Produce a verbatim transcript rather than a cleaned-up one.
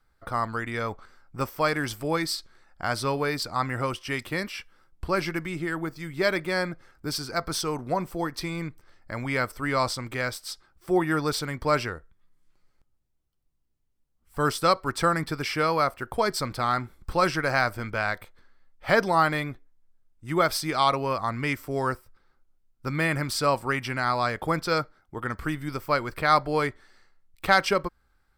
com radio, the fighter's voice. As always, I'm your host, Jake Hinch. Pleasure to be here with you yet again. This is episode one fourteen, and we have three awesome guests for your listening pleasure. First up, returning to the show after quite some time, pleasure to have him back, headlining U F C Ottawa on May fourth, the man himself, Raging Al Iaquinta. We're going to preview the fight with Cowboy, catch up